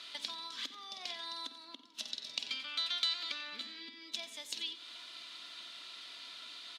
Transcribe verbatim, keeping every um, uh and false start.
Mm, just a sweet